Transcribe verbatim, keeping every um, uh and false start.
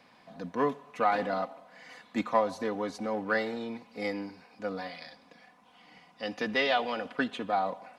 The brook dried up because there was no rain in the land. And today I want to preach about